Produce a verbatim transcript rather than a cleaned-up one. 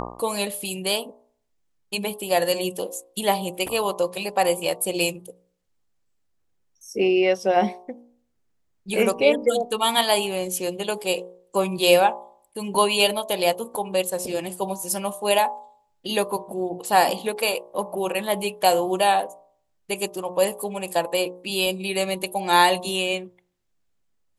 con el fin de investigar delitos y la gente que votó que le parecía excelente. Sí, o sea, Yo es creo que que ellos no yo, toman a la dimensión de lo que conlleva que un gobierno te lea tus conversaciones como si eso no fuera lo que ocurre, o sea, es lo que ocurre en las dictaduras, de que tú no puedes comunicarte bien libremente con alguien.